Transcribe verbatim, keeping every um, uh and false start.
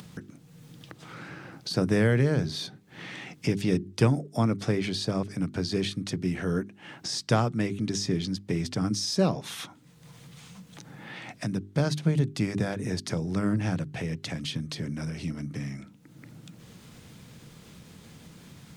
So there it is. If you don't want to place yourself in a position to be hurt, stop making decisions based on self. And the best way to do that is to learn how to pay attention to another human being.